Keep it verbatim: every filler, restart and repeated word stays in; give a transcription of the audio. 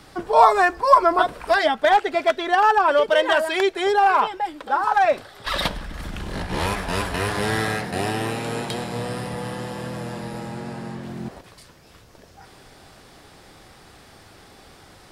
Empújame, empújame, mamá. Ay, espérate, que hay que tirarla. No prende así, tírala. Ven, ven, ven. Dale.